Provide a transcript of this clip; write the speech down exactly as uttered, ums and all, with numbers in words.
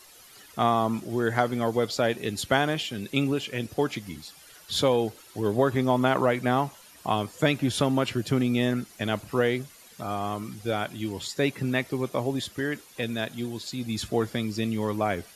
Um, we're having our website in Spanish and English and Portuguese. So we're working on that right now. Um, thank you so much for tuning in, and I pray um, that you will stay connected with the Holy Spirit and that you will see these four things in your life.